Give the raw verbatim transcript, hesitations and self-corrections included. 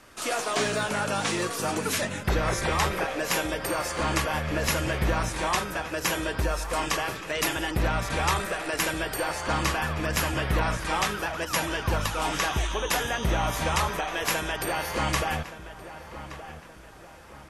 Just come back, me say me just come back, me say me just come back, me say me just come back. They never and just come back, me say me just come back, me say me just come back, me say me just come back. When we tell them just come back, me say me just come back.